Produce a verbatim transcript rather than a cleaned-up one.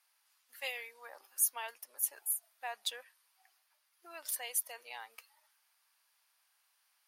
"Very well," smiled Missus Badger. "You will say still young."